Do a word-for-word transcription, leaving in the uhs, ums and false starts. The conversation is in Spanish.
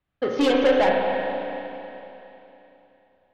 Sí, es César.